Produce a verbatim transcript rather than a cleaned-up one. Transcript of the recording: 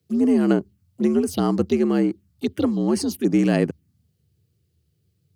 എങ്ങനെയാണ് നിങ്ങൾ സാമ്പത്തികമായി ഇത്ര മോശം സ്ഥിതിയിലായത്?